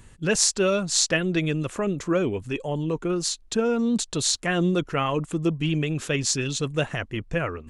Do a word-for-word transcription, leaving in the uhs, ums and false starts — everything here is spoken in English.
Lester, standing in the front row of the onlookers, turned to scan the crowd for the beaming faces of the happy parents.